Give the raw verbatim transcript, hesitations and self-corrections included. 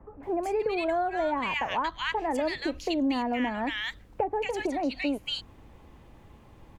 ฉันยังไม่ได้ดูเลิกเลยอ่ะแต่ว่าฉันเริ่มคิดธีมงานแล้วนะแกช่วยฉันคิดหน่อยสิ